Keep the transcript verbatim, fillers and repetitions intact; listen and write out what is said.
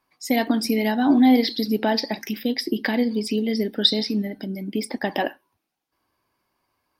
Se la considerava una dels principals artífexs i cares visibles del procés independentista català.